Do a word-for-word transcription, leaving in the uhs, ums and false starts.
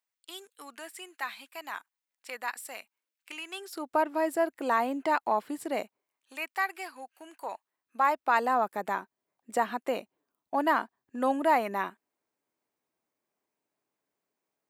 ᱤᱧ ᱩᱫᱟᱹᱥᱤᱧ ᱛᱟᱦᱮᱸ ᱠᱟᱱᱟ ᱪᱮᱫᱟᱜ ᱥᱮ ᱠᱞᱤᱱᱤᱝ ᱥᱩᱯᱟᱨᱵᱷᱟᱭᱡᱟᱨ ᱠᱞᱟᱭᱮᱱᱴᱼᱟᱜ ᱚᱯᱷᱤᱥ ᱨᱮ ᱞᱮᱛᱟᱲ ᱜᱮ ᱦᱩᱠᱩᱢ ᱠᱚ ᱵᱟᱭ ᱯᱟᱞᱟᱣ ᱟᱠᱟᱫᱟ, ᱡᱟᱦᱟᱸᱛᱮ ᱚᱱᱟ ᱱᱳᱝᱨᱟ ᱮᱱᱟ ᱾